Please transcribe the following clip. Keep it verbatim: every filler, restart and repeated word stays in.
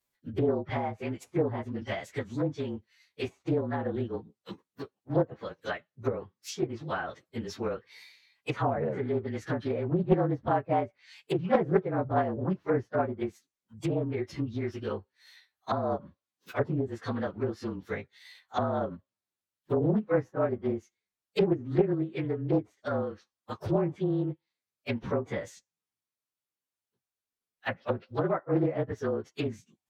bill passed, and it still hasn't been passed, because lynching is still not illegal. What the fuck? Like, bro, shit is wild in this world. It's hard to live in this country, and we get on this podcast. If you guys look at our bio, when we first started this damn near two years ago, um, our two years is coming up real soon, Frank. Um, but when we first started this, it was literally in the midst of a quarantine and protests. I, one of our earlier episodes is